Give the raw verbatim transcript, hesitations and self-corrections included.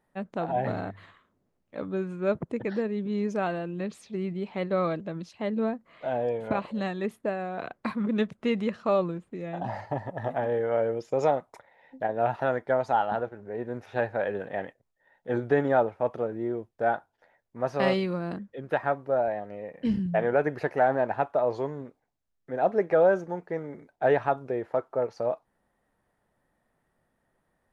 طب آه، أيوة. بالظبط كده، ريفيوز على النيرسري دي حلوة ولا مش حلوة؟ ايوه. فاحنا لسه بنبتدي خالص يعني. ايوه ايوه، بس مثلا يعني لو احنا بنتكلم مثلا على الهدف البعيد، انت شايفه ال... يعني الدنيا الفترة دي وبتاع، مثلا ايوه. انت حابة يعني، يعني ولادك بشكل عام، يعني حتى اظن من قبل الجواز ممكن اي حد يفكر، سواء